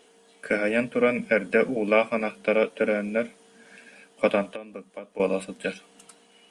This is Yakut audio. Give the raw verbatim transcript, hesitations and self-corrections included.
Кыһайан туран эрдэ уулаах ынахтара төрөөннөр хотонтон быкпат буола сылдьар